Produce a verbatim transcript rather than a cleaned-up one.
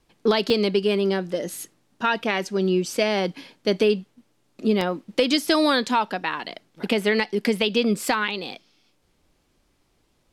like in the beginning of this podcast when you said that they, you know, they just don't want to talk about it right. because they're not, because they didn't sign it.